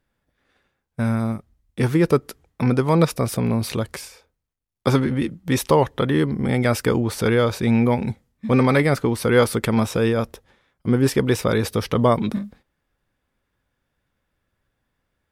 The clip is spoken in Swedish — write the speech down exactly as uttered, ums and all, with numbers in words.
Uh, jag vet att ja, men det var nästan som någon slags... Alltså vi, vi startade ju med en ganska oseriös ingång. Mm. Och när man är ganska oseriös så kan man säga att ja, men vi ska bli Sveriges största band. Mm.